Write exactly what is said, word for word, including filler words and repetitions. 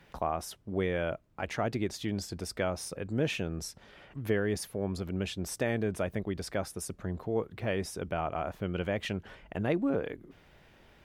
class where I tried to get students to discuss admissions, various forms of admission standards. I think we discussed the Supreme Court case about uh, affirmative action, and they were